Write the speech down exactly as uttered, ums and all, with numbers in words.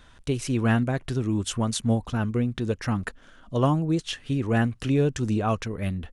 Casey ran back to the roots once more, clambering to the trunk, along which he ran clear to the outer end.